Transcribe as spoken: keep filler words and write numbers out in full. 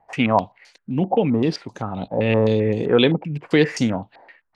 Sim, ó, no começo, cara, eh, eu lembro que foi assim, ó.